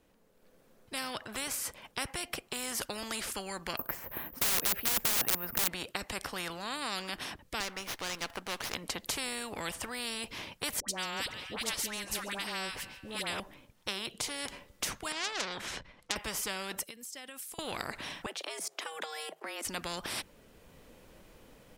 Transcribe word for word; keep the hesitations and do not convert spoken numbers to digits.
Now, this epic is only four books, so if you thought it was going to be epically long by me splitting up the books into two or three, it's not. It just means we're going to have, you know, eight to twelve episodes instead of four, which is totally reasonable.